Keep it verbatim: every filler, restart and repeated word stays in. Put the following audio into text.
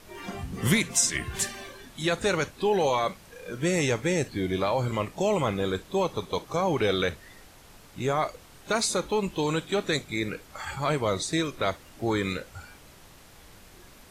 Vitsit. Ja tervetuloa V ja V-tyylillä ohjelman kolmannelle tuotantokaudelle. Ja tässä tuntuu nyt jotenkin aivan siltä, kuin